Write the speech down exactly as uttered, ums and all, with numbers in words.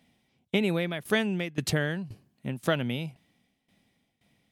Anyway, my friend made the turn in front of me.